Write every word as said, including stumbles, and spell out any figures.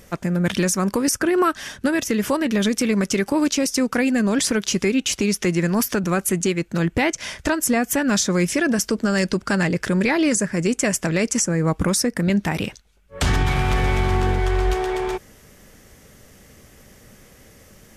Номер для звонков из Крыма, номер телефона для жителей материковой части Украины ноль сорок четыре четыреста девяносто двадцать девять ноль пять. Трансляция нашего эфира доступна на YouTube-канале Крым Реалии. Заходите, оставляйте свои вопросы и комментарии.